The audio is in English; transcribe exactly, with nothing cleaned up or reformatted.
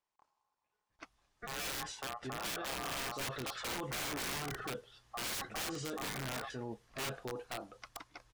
United offers four Formula One trips to Hansa International Airport Hub.